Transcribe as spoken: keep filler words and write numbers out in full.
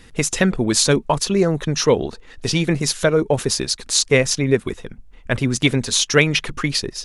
His temper was so utterly uncontrolled that even his fellow officers could scarcely live with him, and he was given to strange caprices,